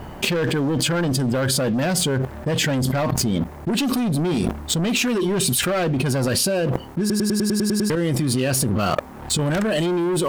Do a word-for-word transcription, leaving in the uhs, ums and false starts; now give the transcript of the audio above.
character will turn into the Darkside Master that trains Palpatine, which includes me. So make sure that you're subscribed because, as I said, this is very enthusiastic about. So whenever any news